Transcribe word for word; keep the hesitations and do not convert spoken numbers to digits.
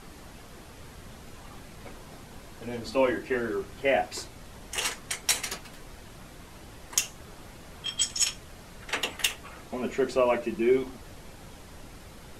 And then install your carrier caps. One of the tricks I like to do